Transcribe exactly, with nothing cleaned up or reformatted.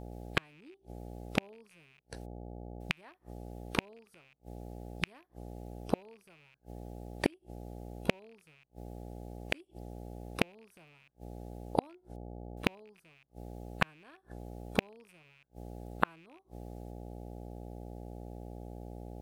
Они ползают. Я ползал. Я ползала. Ты ползал. Ты ползала. Он ползал. Она ползала. Оно